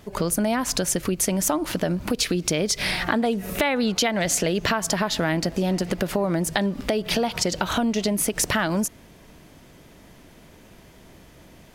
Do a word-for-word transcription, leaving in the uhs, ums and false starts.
locals, and they asked us if we'd sing a song for them, which we did, and they very generously passed a hat around at the end of the performance, and they collected one hundred and six pounds.